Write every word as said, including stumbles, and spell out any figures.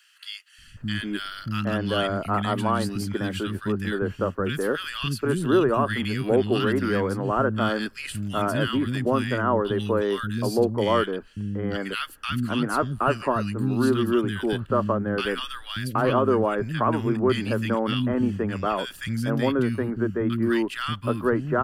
And, uh, and uh, online, you can actually just listen to their stuff right there. But it's really awesome, just local radio, and a lot of times, uh, at least once an hour, they play a local artist. And I mean, I've I've caught some really really cool stuff on there that I otherwise probably wouldn't have known anything about. And one of the things that they do a great job